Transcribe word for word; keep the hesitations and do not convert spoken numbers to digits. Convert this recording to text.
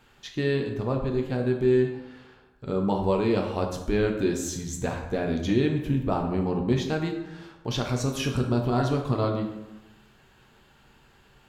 که انتقال پیدا کرده به ماهواره هاتبرد سیزده درجه. میتونید برنامه ما رو بشنوید. مشخصاتش رو خدمتتون عرض می‌کنم. کانالی